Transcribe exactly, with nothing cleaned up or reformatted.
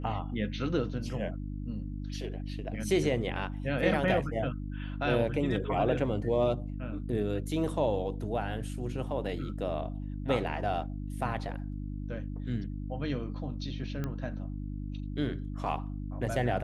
啊，也值得尊重。嗯，是的，是的，谢谢你啊，非常感谢。呃，跟你聊了这么多，呃，今后读完书之后的一个未来的发展。对，嗯，我们有空继续深入探讨。嗯，好，那先聊到。